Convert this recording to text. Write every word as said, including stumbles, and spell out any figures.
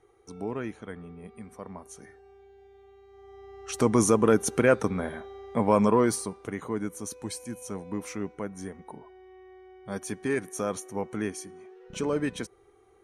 сбора и хранения информации. Чтобы забрать спрятанное, Ван Ройсу приходится спуститься в бывшую подземку. А теперь царство плесени. Человечество